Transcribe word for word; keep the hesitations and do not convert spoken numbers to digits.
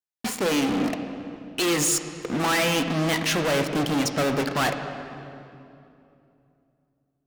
is my natural way of thinking is probably quite